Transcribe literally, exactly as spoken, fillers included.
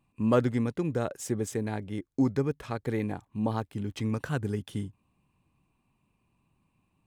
ꯃꯗꯨꯒꯤ ꯃꯇꯨꯡꯗ ꯁꯤꯕ ꯁꯦꯅꯥꯒꯤ ꯎद्धꯕ ꯊꯥꯀꯔꯦꯅ ꯃꯍꯥꯛꯀꯤ ꯂꯨꯆꯤꯡ ꯃꯈꯥꯗ ꯂꯩꯈꯤ꯫